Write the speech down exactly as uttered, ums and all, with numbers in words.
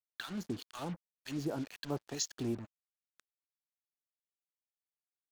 Dann sichtbar, wenn Sie an etwas festkleben.